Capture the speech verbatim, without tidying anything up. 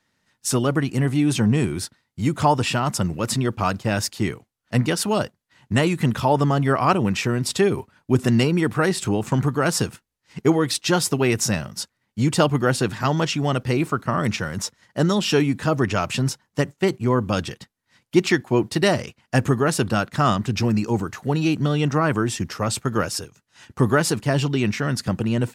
Celebrity interviews or news, you call the shots on what's in your podcast queue. And guess what? Now you can call them on your auto insurance too with the Name Your Price tool from Progressive. It works just the way it sounds. You tell Progressive how much you want to pay for car insurance, and they'll show you coverage options that fit your budget. Get your quote today at Progressive dot com to join the over twenty-eight million drivers who trust Progressive. Progressive Casualty Insurance Company and